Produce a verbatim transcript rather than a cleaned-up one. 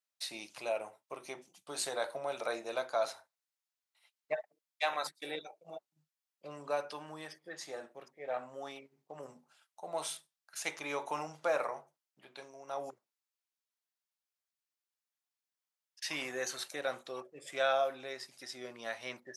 Sí, claro, porque pues era como el rey de la casa. Y a- y además que él era como un gato muy especial porque era muy como un- como s- se crió con un perro. Yo tengo una bu- sí, de esos que eran todos sociables y que si venía gente